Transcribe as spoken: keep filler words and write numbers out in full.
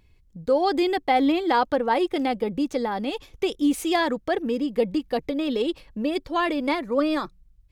दो दिन पैह्लें लापरवाही कन्नै गड्डी चलाने ते ईसीआर उप्पर मेरी गड्डी कट्टने लेई में थुआढ़े नै रोहें आं।